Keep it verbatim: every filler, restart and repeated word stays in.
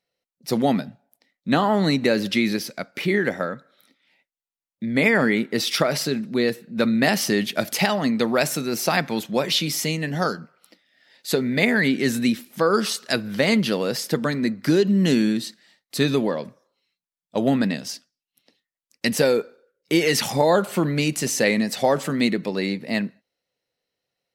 It's a woman. Not only does Jesus appear to her, Mary is trusted with the message of telling the rest of the disciples what she's seen and heard. So Mary is the first evangelist to bring the good news to the world. A woman is. And so it is hard for me to say, and it's hard for me to believe, and